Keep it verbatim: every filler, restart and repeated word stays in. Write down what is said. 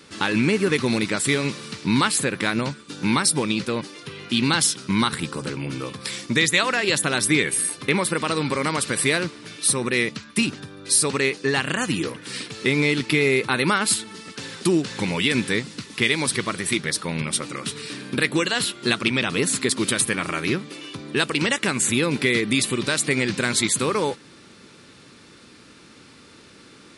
al medio de comunicación más cercano, más bonito y más mágico del mundo. Desde ahora y hasta las diez hemos preparado un programa especial sobre ti, sobre la radio, en el que además tú, como oyente, queremos que participes con nosotros. ¿Recuerdas la primera vez que escuchaste la radio? ¿La primera canción que disfrutaste en el transistor o